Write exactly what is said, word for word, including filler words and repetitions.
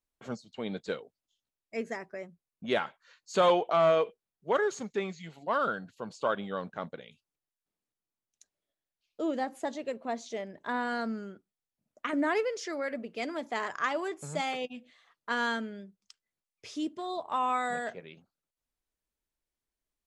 difference between the two. Exactly. Yeah. So uh, what are some things you've learned from starting your own company? Ooh, that's such a good question. Um, I'm not even sure where to begin with that. I would mm-hmm. say um, people are... My kitty.